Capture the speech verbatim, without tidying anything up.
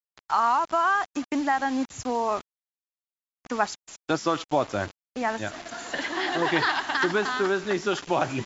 Aber ich bin leider nicht so... Du warst... Das soll Sport sein. Ja, das... Ja. Okay, du bist, du bist nicht so sportlich.